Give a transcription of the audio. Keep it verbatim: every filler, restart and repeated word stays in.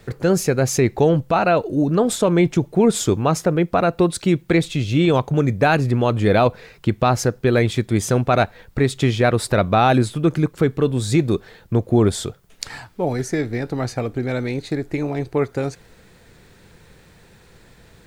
importância da SEICOM para o, não somente o curso, mas também para todos que prestigiam, a comunidade de modo geral, que passa pela instituição para prestigiar os trabalhos, tudo aquilo que foi produzido no curso? Bom, esse evento, Marcelo, primeiramente, ele tem uma importância